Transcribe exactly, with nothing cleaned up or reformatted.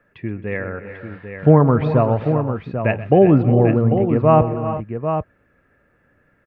to their, to their former self, former self that Bull is more willing to give up, to give up.